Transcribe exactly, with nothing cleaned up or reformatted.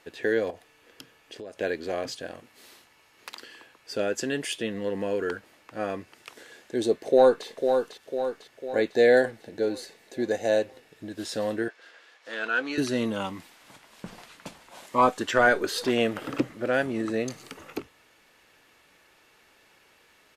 material to let that exhaust out. So it's an interesting little motor. Um, there's a port, port, port, port right there that goes through the head into the cylinder. And I'm using, um, I'll have to try it with steam, but I'm using